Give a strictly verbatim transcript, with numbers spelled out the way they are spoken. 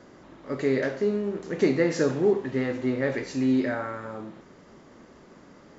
okay I think okay there is a road they have they have actually um